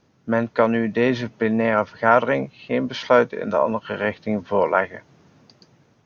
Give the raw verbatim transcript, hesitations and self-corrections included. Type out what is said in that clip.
Men kan nu deze plenaire vergadering geen besluiten in de andere richting voorleggen.